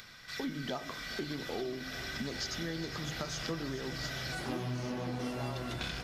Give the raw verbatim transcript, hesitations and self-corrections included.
Oh, you duck. Oh, you old. Next to me, it comes past jolly wheels.